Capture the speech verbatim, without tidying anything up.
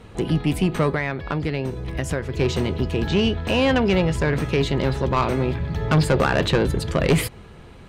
The E P T program, I'm getting a certification in E K G and I'm getting a certification in phlebotomy. I'm so glad I chose this place.